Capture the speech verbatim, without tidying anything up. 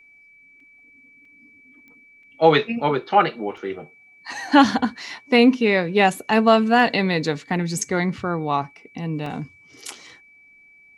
Or with, or with tonic water even. Thank you. Yes, I love that image of kind of just going for a walk and uh,